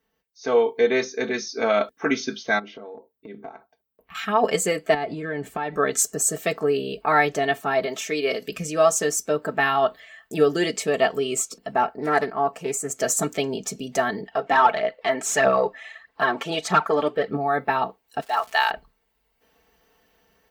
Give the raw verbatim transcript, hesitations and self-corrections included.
So it is it is a pretty substantial impact. How is it that uterine fibroids specifically are identified and treated? Because you also spoke about, you alluded to it at least, about not in all cases does something need to be done about it. And so um, can you talk a little bit more about, about that?